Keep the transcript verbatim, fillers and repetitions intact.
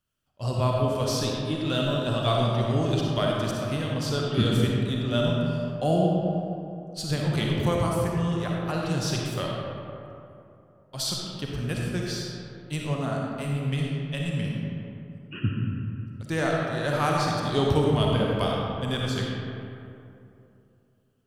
Og havde bare brug for at se et eller andet. Jeg havde ret ondt i hovedet. Jeg skulle bare lige distrahere mig selv ved at finde et eller andet. Og så tænkte jeg, okay, nu prøver jeg bare at finde noget, jeg aldrig har set før. Og så gik jeg på Netflix ind under anime. anime. Og det er, jeg har aldrig set det. Jo, Pokémon, det er bare, men ellers ikke.